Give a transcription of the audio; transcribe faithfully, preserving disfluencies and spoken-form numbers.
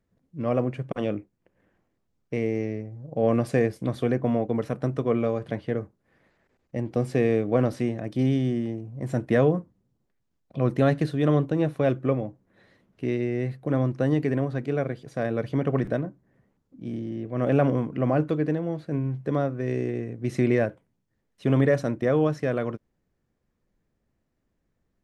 no habla mucho español. Eh, o no sé, no suele como conversar tanto con los extranjeros. Entonces, bueno, sí, aquí en Santiago, la última vez que subí una montaña fue al Plomo, que es una montaña que tenemos aquí en la región, o sea, en la región metropolitana. Y bueno, es la mo- lo más alto que tenemos en temas de visibilidad. Si uno mira de Santiago hacia la cordillera,